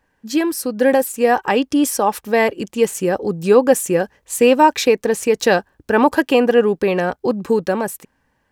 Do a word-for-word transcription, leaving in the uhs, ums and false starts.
राज्यं सुदृढस्य I T software इत्यस्य उद्योगस्य, सेवाक्षेत्रस्य च प्रमुखकेन्द्ररूपेण उद्भूतम् अस्ति।